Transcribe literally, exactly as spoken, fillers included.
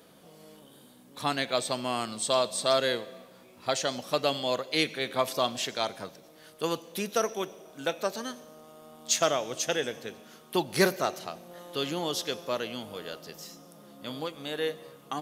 खाने का सामान, साथ सारे हशम खदम, और एक एक हफ्ता हम शिकार करते। तो वो तीतर को लगता था ना छरा, वो छरे लगते थे तो गिरता था, तो यूं उसके पर यूं हो जाते थे। मेरे